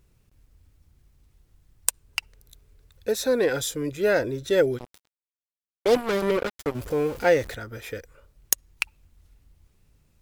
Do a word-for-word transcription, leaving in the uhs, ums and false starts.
Esane asomdwe a ne gye wo Mema no afampon ayekra behwe